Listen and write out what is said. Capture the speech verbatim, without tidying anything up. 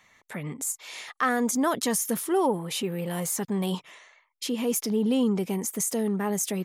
Prince. And not just the floor, she realised suddenly. She hastily leaned against the stone balustrade